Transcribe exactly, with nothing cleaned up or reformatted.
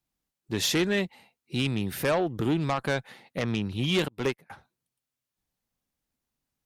De sinne hie myn fel brún makke en myn hier blikke.